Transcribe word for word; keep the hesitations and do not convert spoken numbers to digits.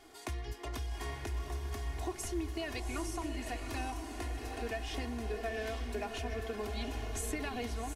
Proximité avec l'ensemble des acteurs de la chaîne de valeur de la recharge automobile, c'est la raison